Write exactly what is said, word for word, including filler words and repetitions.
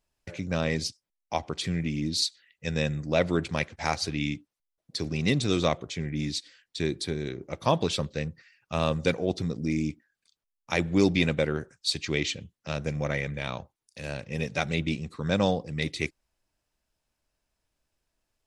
recognize opportunities and then leverage my capacity to lean into those opportunities to, to accomplish something, um, then ultimately I will be in a better situation uh, than what I am now. Uh, and it, that may be incremental. It may take